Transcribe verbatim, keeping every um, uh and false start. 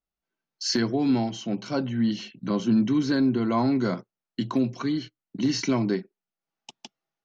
Ses romans sont traduits dans une douzaine de langues, y compris l'islandais.